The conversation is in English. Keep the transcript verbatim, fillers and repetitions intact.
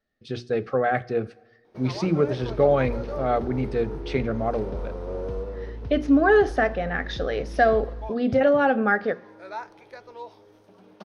just a proactive, we see where this is going, uh, we need to change our model a little bit? It's more the second, actually. So we did a lot of market